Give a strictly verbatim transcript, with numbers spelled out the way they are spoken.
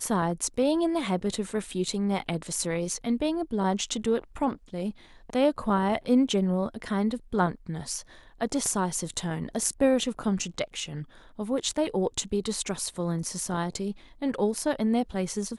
sides being in the habit of refuting their adversaries and being obliged to do it promptly, they acquire in general a kind of bluntness, a decisive tone, a spirit of contradiction, of which they ought to be distrustful in society and also in their places of